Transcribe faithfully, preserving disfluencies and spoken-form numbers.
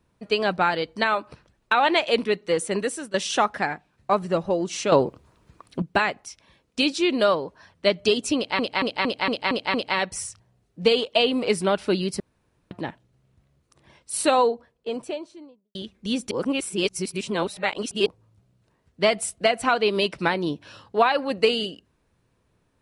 thing about it. Now, I want to end with this, and this is the shocker of the whole show. But did you know that dating apps, their aim is not for you to partner? So intentionally, these that's that's how they make money. Why would they